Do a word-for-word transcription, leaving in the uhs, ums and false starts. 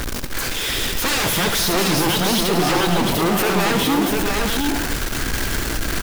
Firefox sollte sich nicht um seinen Chrome vergleichen.